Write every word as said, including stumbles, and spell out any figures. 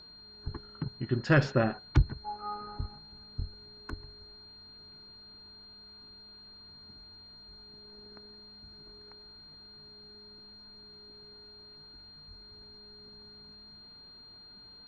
You can test that.